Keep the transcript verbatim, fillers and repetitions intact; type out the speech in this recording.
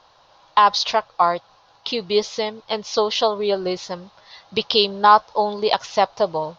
Abstract art, cubism, and social realism became not only acceptable